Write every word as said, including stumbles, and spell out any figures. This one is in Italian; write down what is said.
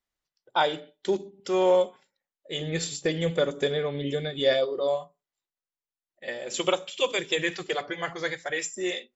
hai tutto il mio sostegno per ottenere un milione di euro, eh, soprattutto perché hai detto che la prima cosa che faresti